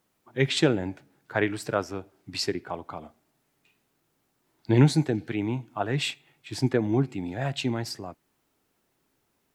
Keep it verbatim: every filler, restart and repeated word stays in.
excelent care ilustrează biserica locală. Noi nu suntem primii aleși, ci suntem ultimii, aia cei mai slabi.